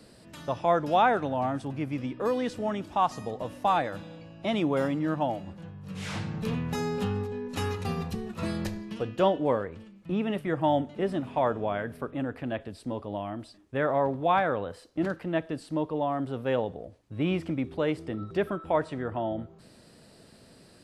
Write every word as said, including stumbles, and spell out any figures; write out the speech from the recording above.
The hardwired alarms will give you the earliest warning possible of fire anywhere in your home. But don't worry, even if your home isn't hardwired for interconnected smoke alarms, there are wireless interconnected smoke alarms available. These can be placed in different parts of your home